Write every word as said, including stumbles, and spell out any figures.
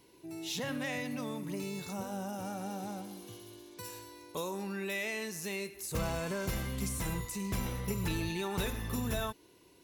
jamais n'oubliera. Oh, les étoiles qui scintillent, les millions de couleurs.